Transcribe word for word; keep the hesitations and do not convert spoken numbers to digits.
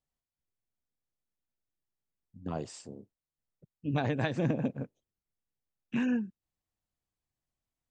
ナイス。ないない。